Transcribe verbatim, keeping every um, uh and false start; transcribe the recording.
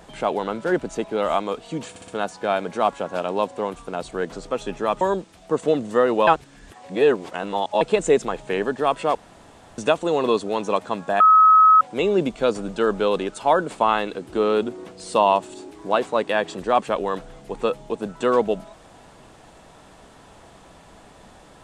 Shot worm, I'm very particular. I'm a huge finesse guy. I'm a drop shot head. I love throwing finesse rigs, especially drop. Worm performed very well. And I can't say it's my favorite drop shot. It's definitely one of those ones that I'll come back, mainly because of the durability. It's hard to find a good, soft, lifelike action drop shot worm with a with a durable